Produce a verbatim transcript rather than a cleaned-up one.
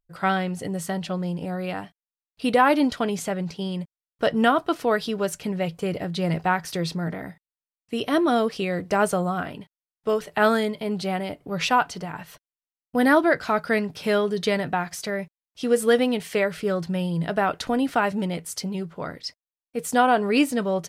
crimes in the Central Maine area. He died in twenty seventeen, but not before he was convicted of Janet Baxter's murder. The M O here does align. Both Ellen and Janet were shot to death. When Albert Cochran killed Janet Baxter, he was living in Fairfield, Maine, about twenty-five minutes to Newport. It's not unreasonable to